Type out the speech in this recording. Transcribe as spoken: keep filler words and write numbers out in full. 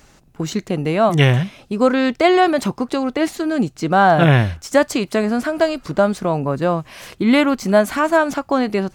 보실 텐데요. 예. 이거를 떼려면 적극적으로 뗄 수는 있지만 예. 지자체 입장에서는 상당히 부담스러운 거죠. 일례로 지난 사 삼 사건에 대해서